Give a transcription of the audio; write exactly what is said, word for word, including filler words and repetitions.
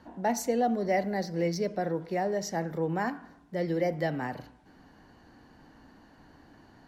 Va ser la moderna església parroquial de Sant Romà de Lloret de Mar.